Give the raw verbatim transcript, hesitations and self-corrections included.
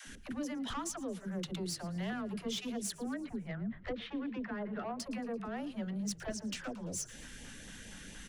It was impossible for her to do so now because she had sworn to him that she would be guided altogether by him in his present troubles.